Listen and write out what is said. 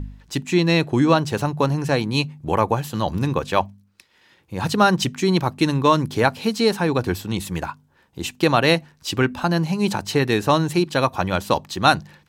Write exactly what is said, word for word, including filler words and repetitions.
집주인의 고유한 재산권 행사이니 뭐라고 할 수는 없는 거죠. 하지만 집주인이 바뀌는 건 계약 해지의 사유가 될 수는 있습니다. 쉽게 말해 집을 파는 행위 자체에 대해선 세입자가 관여할 수 없지만